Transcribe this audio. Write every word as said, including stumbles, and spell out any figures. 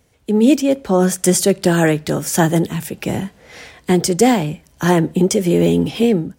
immediate past District Director of Southern Africa, and today I am interviewing him